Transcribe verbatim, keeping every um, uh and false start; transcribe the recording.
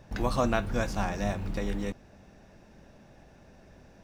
ว่าเขานัดเพื่อสายแล้วมึงใจเย็น